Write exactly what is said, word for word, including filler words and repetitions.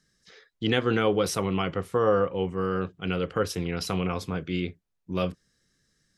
you never know what someone might prefer over another person. You know, someone else might be love